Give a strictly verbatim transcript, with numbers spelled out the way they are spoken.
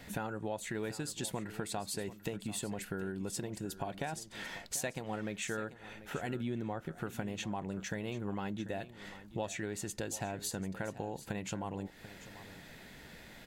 founder of Wall Street Oasis. Just wanted to first off say thank you so much for listening to this podcast. Second, want to make sure for any of you in the market for financial modeling training, remind you that Wall Street Oasis does have some incredible financial modeling